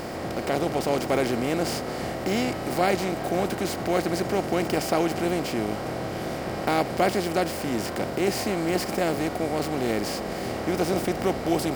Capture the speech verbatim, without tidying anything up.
da Cartão Postal de Pará de Minas, e vai de encontro que o esporte também se propõe, que é a saúde preventiva. A prática de atividade física, esse mês que tem a ver com as mulheres, e o que está sendo feito proposto em